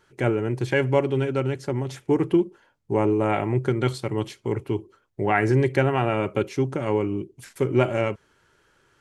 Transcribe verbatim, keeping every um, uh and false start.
اتكلم، انت شايف برضو نقدر نكسب ماتش بورتو ولا ممكن نخسر ماتش بورتو؟ وعايزين نتكلم على باتشوكا او ال... ف... لا